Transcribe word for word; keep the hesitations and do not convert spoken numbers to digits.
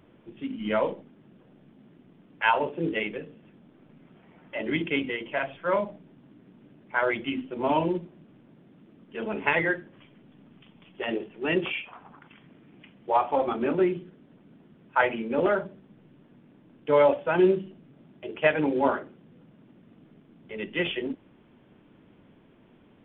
the C E O, Allison Davis, Enrique De Castro, Harry DeSimone, Dylan Haggard, Dennis Lynch, Wafo Mamili, Heidi Miller, Doyle Simmons, and Kevin Warren. In addition,